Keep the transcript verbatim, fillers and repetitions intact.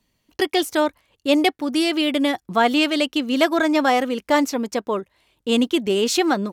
Electrical store എൻറെ പുതിയ വീടിന് വലിയ വിലയ്ക്ക് വിലകുറഞ്ഞ വയർ വിൽക്കാൻ ശ്രമിച്ചപ്പോൾ എനിക്ക് ദേഷ്യം വന്നു.